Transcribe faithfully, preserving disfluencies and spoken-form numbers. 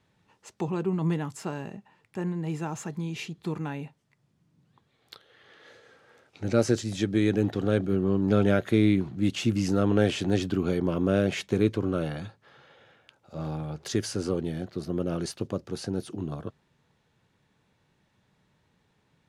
z pohledu nominace ten nejzásadnější turnaj? Nedá se říct, že by jeden turnaj byl, měl nějaký větší význam než, než druhý. Máme čtyři turnaje, tři v sezóně, to znamená listopad, prosinec, únor.